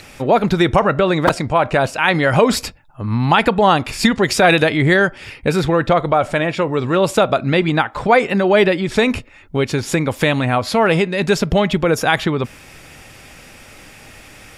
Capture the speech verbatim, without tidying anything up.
Welcome to the Apartment Building Investing Podcast. I'm your host, Michael Blank. Super excited that you're here. This is where we talk about financial with real estate, but maybe not quite in the way that you think, which is single family house. Sorry to disappoint you, but it's actually with a